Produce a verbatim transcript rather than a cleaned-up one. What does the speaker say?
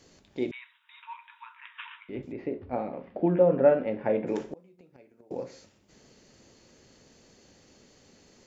Okay, okay, they said uh, cool down, run, and hydro. What do you think hydro was?